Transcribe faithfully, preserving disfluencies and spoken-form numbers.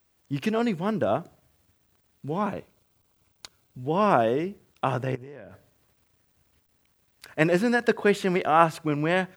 You can only wonder, why? Why are they there? And isn't that the question we ask when we're